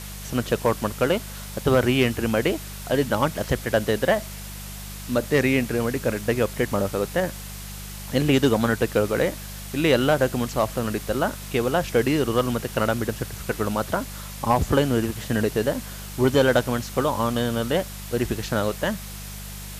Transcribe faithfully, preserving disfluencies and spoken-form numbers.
Checkout ಮಾಡ್ಕೊಳ್ಳಿ ಅಥವಾ ರೀ ಎಂಟ್ರಿ ಮಾಡಿ. ಅಲ್ಲಿ ನಾಟ್ ಅಕ್ಸೆಪ್ಟೆಡ್ ಅಂತ ಇದ್ದರೆ ಮತ್ತೆ ರೀ ಎಂಟ್ರಿ ಮಾಡಿ ಕರೆಕ್ಟಾಗಿ ಅಪ್ಡೇಟ್ ಮಾಡೋಕ್ಕಾಗುತ್ತೆ. ಇಲ್ಲಿ ಇದು ಗಮನಿಟ್ಟು ಕೇಳ್ಕೊಳ್ಳಿ, ಇಲ್ಲಿ ಎಲ್ಲ ಡಾಕ್ಯುಮೆಂಟ್ಸ್ ಆಫ್ಲೈನ್ ನಡೀತಲ್ಲ, ಕೇವಲ ಸ್ಟಡಿ ರೂರಲ್ ಮತ್ತು ಕನ್ನಡ ಮೀಡಿಯಂ ಸರ್ಟಿಫಿಕೇಟ್ಗಳು ಮಾತ್ರ ಆಫ್ಲೈನ್ ವೆರಿಫಿಕೇಷನ್ ನಡೀತಿದೆ. ಉಳಿದ ಎಲ್ಲ ಡಾಕ್ಯುಮೆಂಟ್ಸ್ಗಳು ಆನ್ಲೈನಲ್ಲೇ ವೆರಿಫಿಕೇಷನ್ ಆಗುತ್ತೆ.